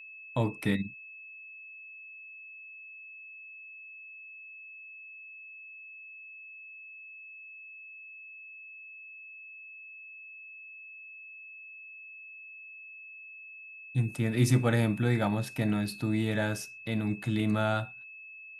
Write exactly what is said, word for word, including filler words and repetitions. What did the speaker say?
Ok. Entiendo. Y si, por ejemplo, digamos que no estuvieras en un clima